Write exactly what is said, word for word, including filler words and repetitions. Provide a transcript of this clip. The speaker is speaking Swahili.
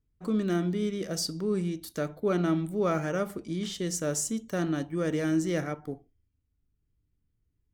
kumi na mbili asubuhi tutakuwa na mvua halafu iishe saa sita na jua lianzie hapo.